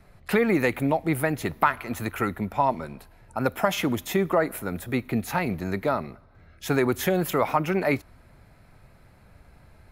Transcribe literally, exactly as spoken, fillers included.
Clearly, they could not be vented back into the crew compartment, and the pressure was too great for them to be contained in the gun, so they were turned through one hundred eighty